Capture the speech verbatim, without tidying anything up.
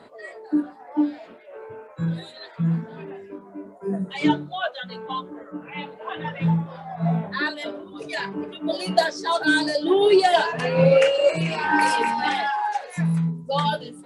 I am more than a conqueror. I am more than a conqueror. Hallelujah. If you believe that, shout hallelujah. Hallelujah. God is